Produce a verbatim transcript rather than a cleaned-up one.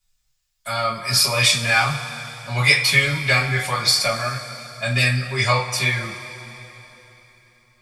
um, installation now, and we'll get two done before the summer, and then we hope to